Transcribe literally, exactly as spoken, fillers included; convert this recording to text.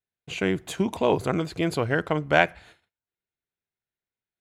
Shave too close under the skin so hair comes back.